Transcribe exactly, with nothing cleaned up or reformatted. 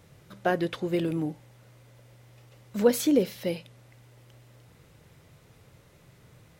pas de trouver le mot. Voici les faits.